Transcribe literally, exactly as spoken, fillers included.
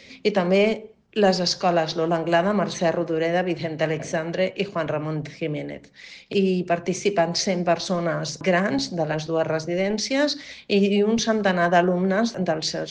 I també les escoles Lola Anglada, Mercè Rodoreda, Vicente Alexandre i Juan Ramón Jiménez. I participen cent persones grans de les dues residències i un centenar d'alumnes dels seus